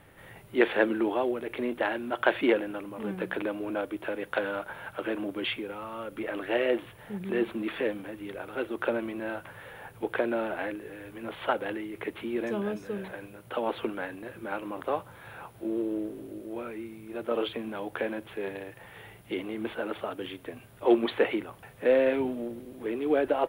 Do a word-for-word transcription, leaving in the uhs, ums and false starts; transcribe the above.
يفهم اللغة ولكن يتعمق فيها، لأن المرضى يتكلمون بطريقة غير مباشرة بألغاز، لازم نفهم هذه الألغاز. وكان من وكان من الصعب علي كثيرا أن التواصل مع مع المرضى، وإلى درجة أنه كانت يعني مسألة صعبة جدا أو مستحيلة. يعني وهذا